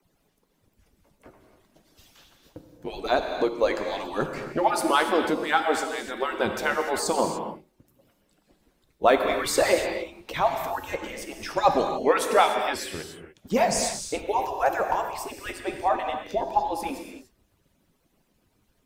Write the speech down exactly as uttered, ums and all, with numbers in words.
Well, that looked like a lot of work. It was, Michael. It took me hours a day to learn that terrible song. Like we were saying, California is in trouble. Worst drought in history. Yes, and while the weather obviously plays a big part in it, poor policies